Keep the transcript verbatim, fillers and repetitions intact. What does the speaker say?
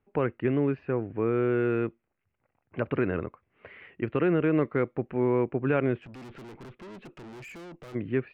перекинулися в на вторинний ринок. І вторинний ринок популярністю дуже сильно користується, тому що там є